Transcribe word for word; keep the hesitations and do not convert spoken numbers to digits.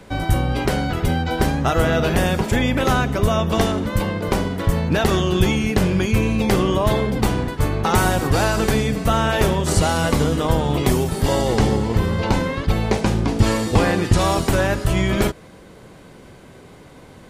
I'd rather have you treat me like a lover, never leaving me alone. I'd rather be by your side than on your floor. When you talk that cute